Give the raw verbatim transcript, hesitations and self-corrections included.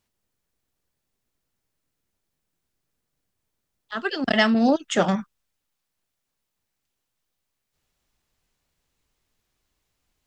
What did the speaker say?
Ah, pero no era mucho.